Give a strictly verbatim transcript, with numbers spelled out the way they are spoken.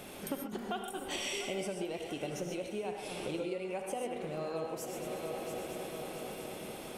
E mi sono divertita, mi sono divertita e li voglio ringraziare perché mi avevano posto